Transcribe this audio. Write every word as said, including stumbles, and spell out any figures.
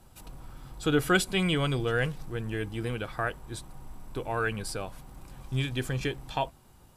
So the first thing you want to learn when you're dealing with the heart is to orient yourself. You need to differentiate top